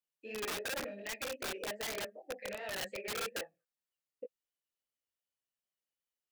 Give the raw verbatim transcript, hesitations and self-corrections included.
Y luego en una que te decía, o sea, era como que no, la señorita.